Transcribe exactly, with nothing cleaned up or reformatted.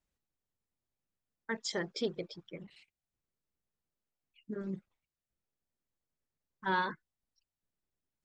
अच्छा ठीक है ठीक है। हम्म। हाँ